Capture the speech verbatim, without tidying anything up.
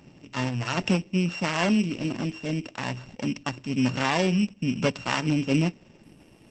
erwarteten Zahlen, die in uns sind, auch und auf den Raum im übertragenen Sinne,